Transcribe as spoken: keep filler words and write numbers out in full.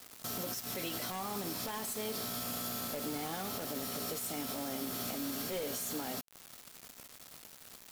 Looks pretty calm and placid, but now we're going to put the sample in, and this, my